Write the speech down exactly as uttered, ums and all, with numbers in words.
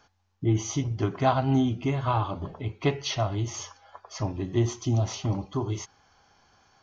Les sites de Garni Gerhard et Ketcharis sont des destinations touristiques.